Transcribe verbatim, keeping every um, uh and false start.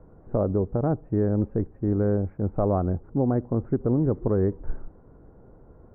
sala de operație, în secțiile și în saloane. Vom mai construi pe lângă proiect